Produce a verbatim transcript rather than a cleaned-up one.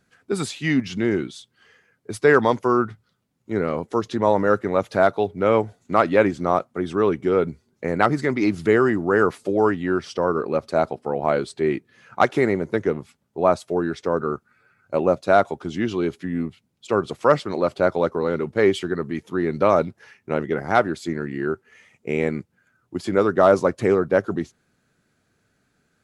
This is huge news. Is Thayer Mumford, you know, first-team All-American left tackle? No, not yet he's not, but he's really good. And now he's going to be a very rare four-year starter at left tackle for Ohio State. I can't even think of the last four-year starter at left tackle, because usually if you start as a freshman at left tackle like Orlando Pace, you're going to be three and done. You're not even going to have your senior year. And we've seen other guys like Taylor Decker be